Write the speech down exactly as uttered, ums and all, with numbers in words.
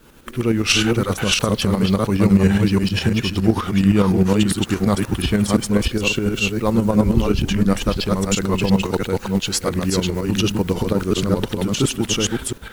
które już teraz na starcie mamy na poziomie dziewięćdziesiąt dwa milionów no i stu piętnastu tysięcy. Po pierwszy planowany budżet, czyli na starcie mamy przekroczone kwotę trzysta milionów. Budżet po dochodach zaczynamy od kwoty trzystu trzech